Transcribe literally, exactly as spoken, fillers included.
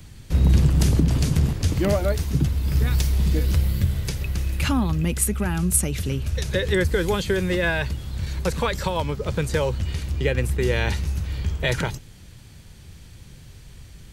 You all right, mate? Yeah. Good. Khan makes the ground safely. It, it, it was good. Once you're in the air, I was quite calm up until you get into the uh, aircraft.